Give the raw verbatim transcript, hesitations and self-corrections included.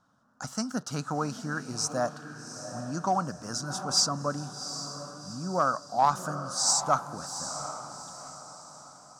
I think the takeaway here is that when you go into business with somebody, you are often stuck with them.